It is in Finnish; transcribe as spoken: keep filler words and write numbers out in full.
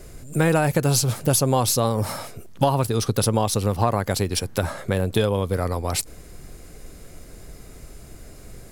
Meillä ehkä tässä, tässä maassa on vahvasti usko tässä maassa on harhakäsitys, että meidän työvoimaviranomaiset